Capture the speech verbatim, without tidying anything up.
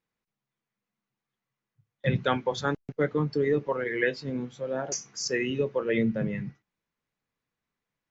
El camposanto fue construido por la iglesia en un solar cedido por el ayuntamiento.